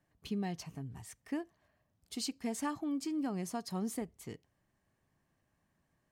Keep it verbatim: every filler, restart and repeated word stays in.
비말 차단 마스크, 주식회사 홍진경에서 전 세트,